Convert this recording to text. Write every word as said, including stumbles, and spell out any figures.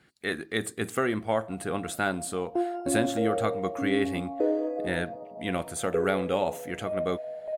it, it's it's very important to understand. So essentially, you're talking about creating, uh, you know, to sort of round off. You're talking about